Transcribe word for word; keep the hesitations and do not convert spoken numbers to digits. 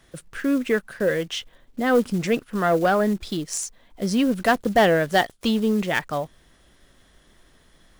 have proved your courage. Now we can drink from our well in peace, as you have got the better of that thieving jackal."